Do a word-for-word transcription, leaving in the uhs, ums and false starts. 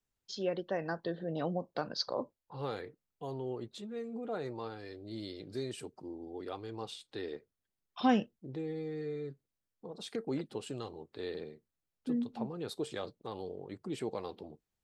しやりたいなというふうに思ったんですか？はい。あの、一年ぐらい前に前職を辞めまして、はい。で、私結構いい年なので、ちょっとたうんうん。まには少しや、あの、ゆっくりしようかなと思っ